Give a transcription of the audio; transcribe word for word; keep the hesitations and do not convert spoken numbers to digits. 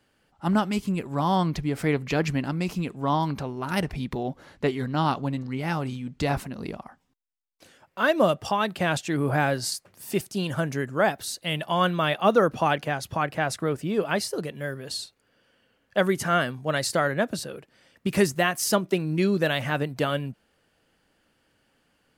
I'm not making it wrong to be afraid of judgment. I'm making it wrong to lie to people that you're not, when in reality, you definitely are. I'm a podcaster who has fifteen hundred reps, and on my other podcast, Podcast Growth U, I still get nervous every time when I start an episode, because that's something new that I haven't done.